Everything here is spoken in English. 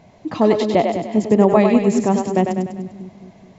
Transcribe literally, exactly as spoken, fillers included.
College debt has been a widely discussed matter.